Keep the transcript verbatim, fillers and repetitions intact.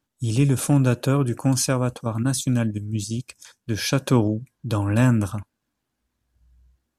Il est le fondateur du Conservatoire national de musique de Châteauroux dans l'Indre.